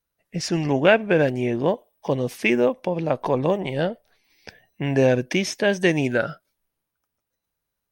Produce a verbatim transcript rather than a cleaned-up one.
Es un lugar veraniego conocido por la colonia de artistas de Nida.